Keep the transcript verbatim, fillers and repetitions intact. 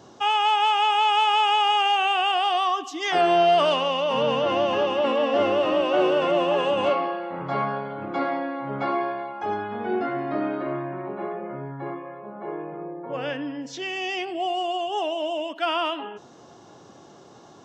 问心无